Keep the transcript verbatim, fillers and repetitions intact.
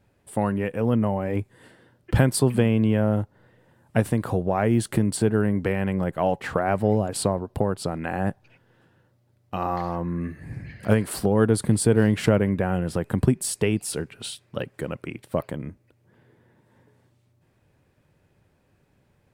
California, Illinois, Pennsylvania. I think Hawaii's considering banning like all travel. I saw reports on that. Um, I think Florida's considering shutting down. It's like complete states are just like gonna be fucking